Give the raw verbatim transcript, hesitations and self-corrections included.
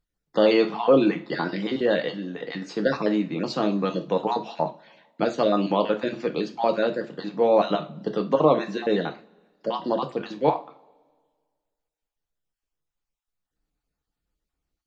طيب هقول لك، يعني هي ال- السباحة دي دي مثلا بنتدربها مثلا مرتين في الأسبوع، ثلاثة في الأسبوع، ولا بتتدرب ازاي يعني؟ ثلاث مرات في الأسبوع؟